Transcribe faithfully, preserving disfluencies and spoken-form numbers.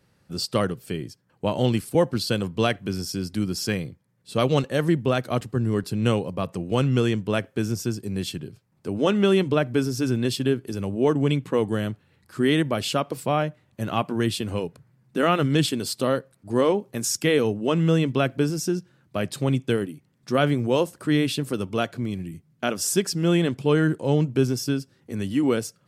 the startup phase, while only four percent of Black businesses do the same. So I want every Black entrepreneur to know about the one million Black Businesses Initiative. The one million Black Businesses Initiative is an award-winning program created by Shopify and Operation Hope. They're on a mission to start, grow, and scale one million Black businesses by twenty thirty, driving wealth creation for the Black community. Out of six million employer-owned businesses in the U S,